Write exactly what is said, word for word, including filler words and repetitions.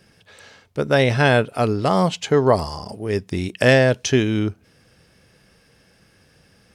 But they had a last hurrah with the Air two